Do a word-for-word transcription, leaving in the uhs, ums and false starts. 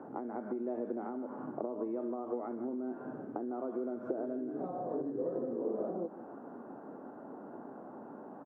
عن عبد الله بن عمرو رضي الله عنهما أن رجلا سأل